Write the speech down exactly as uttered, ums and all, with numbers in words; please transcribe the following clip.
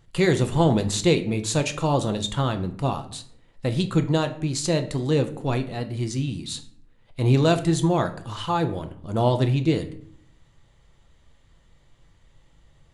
Cares of home and state made such calls on his time and thoughts that he could not be said to live quite at his ease, and he left his mark, a high one, on all that he did.